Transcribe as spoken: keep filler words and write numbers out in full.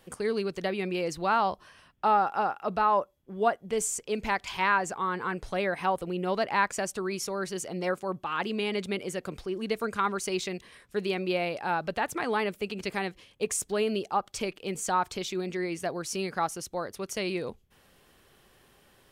clearly with the W N B A as well, uh, uh, about what this impact has on, on player health. And we know that access to resources and therefore body management is a completely different conversation for the N B A. Uh, but that's my line of thinking to kind of explain the uptick in soft tissue injuries that we're seeing across the sports. What say you?